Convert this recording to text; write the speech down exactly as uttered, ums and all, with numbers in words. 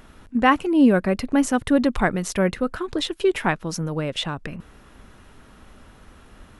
Back in New York, I took myself to a department store to accomplish a few trifles in the way of shopping.